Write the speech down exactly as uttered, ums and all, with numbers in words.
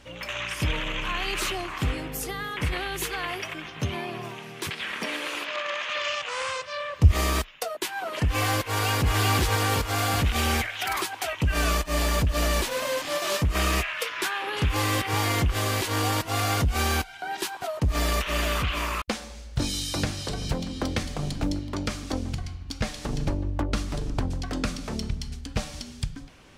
I check you down just like a girl.